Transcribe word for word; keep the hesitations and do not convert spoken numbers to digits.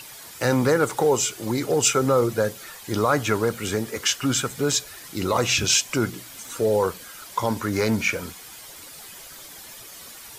And then, of course, we also know that Elijah represents exclusiveness. Elisha stood for comprehension.